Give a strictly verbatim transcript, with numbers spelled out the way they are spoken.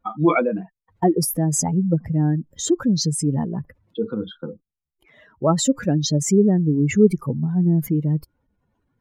معلنة. الأستاذ سعيد بكران، شكرا جزيلا لك. شكرا شكرا وشكرا جزيلا لوجودكم معنا في راديو